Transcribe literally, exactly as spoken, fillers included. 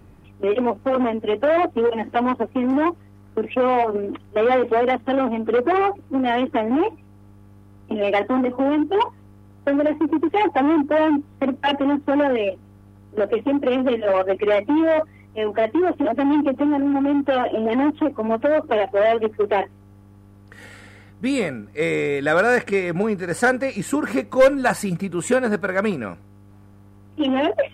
le demos forma entre todos, y bueno, estamos haciendo, surgió la idea de poder hacerlos entre todos una vez al mes en el Galpón de Juventud, donde las instituciones también puedan ser parte no solo de lo que siempre es de lo recreativo, educativo, sino también que tengan un momento en la noche como todos para poder disfrutar. Bien, eh, la verdad es que es muy interesante y surge con las instituciones de Pergamino. Sí, la verdad es